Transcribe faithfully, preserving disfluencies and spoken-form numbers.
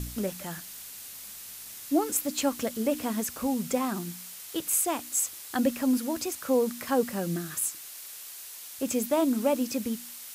liquor. Once the chocolate liquor has cooled down, it sets and becomes what is called cocoa mass. It is then ready to be